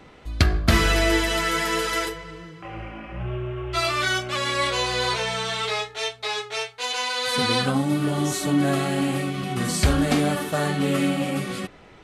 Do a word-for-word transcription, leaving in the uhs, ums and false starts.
C'est le long, long sommeil, le sommeil affalé.